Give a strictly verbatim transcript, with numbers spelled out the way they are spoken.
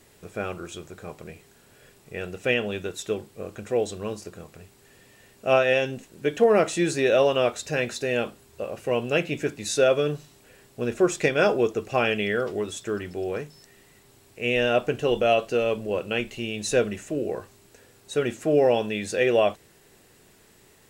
the founders of the company and the family that still uh, controls and runs the company. Uh, and Victorinox used the Elinox tank stamp uh, from nineteen fifty-seven, when they first came out with the Pioneer or the Sturdy Boy, and up until about, uh, what, nineteen seventy-four. seventy-four on these A-LOK.